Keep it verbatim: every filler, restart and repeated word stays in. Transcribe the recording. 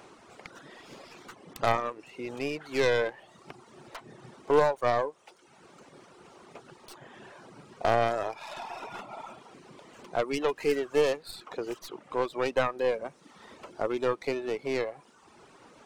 Um, you need your Bravo. Uh, I relocated this because it goes way down there. I relocated it here.